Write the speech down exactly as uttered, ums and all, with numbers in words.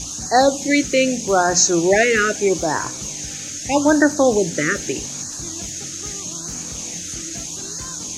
Everything brushed right off your back. How wonderful would that be?